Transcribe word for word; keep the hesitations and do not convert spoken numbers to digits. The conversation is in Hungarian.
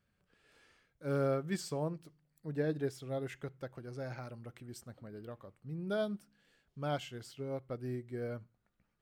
Viszont ugye egyrésztről erősködtek, hogy az E háromra kivisznek majd egy rakat mindent, másrésztről pedig